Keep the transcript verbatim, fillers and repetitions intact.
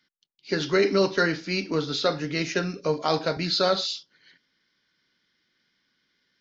His great military feat was the subjugation of Alcabisas.